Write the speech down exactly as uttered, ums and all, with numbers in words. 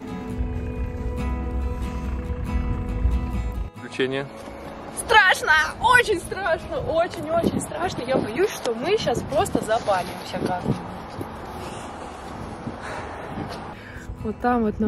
Приключения? Страшно! Очень страшно! Очень-очень страшно. Я боюсь, что мы сейчас просто запалимся как. Вот там вот на